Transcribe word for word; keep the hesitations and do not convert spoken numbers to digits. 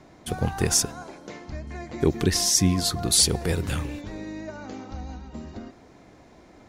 isso aconteça. Eu preciso do seu perdão.